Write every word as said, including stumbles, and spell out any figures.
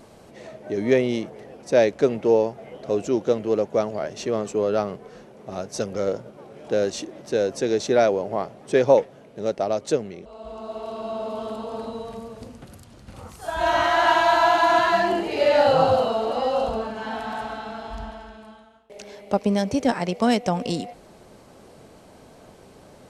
也愿意在更多投注更多的关怀，希望说让啊整个的这这个希腊文化最后能够达到正名。박빈영提到阿里堡的同意。